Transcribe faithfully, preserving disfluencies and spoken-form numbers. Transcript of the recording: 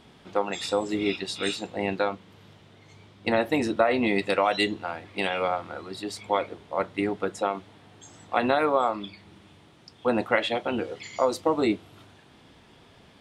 Dominic Scelzi here just recently, and um, you know, things that they knew that I didn't know. You know, um, it was just quite the odd deal. But um, I know um, when the crash happened, I was probably